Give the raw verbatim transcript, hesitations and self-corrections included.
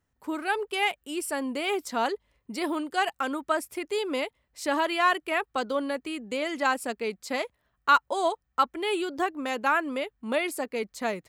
खुर्रमकेँ ई सन्देह छल जे हुनकर अनुपस्थितिमे शहरयारकेँ पदोन्नति देल जा सकैत छै आ ओ अपने युद्धक मैदानमे मरि सकैत छथि।